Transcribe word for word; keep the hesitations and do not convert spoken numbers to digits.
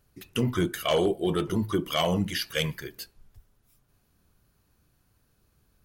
Dunkelgrau oder dunkelbraun gesprenkelt.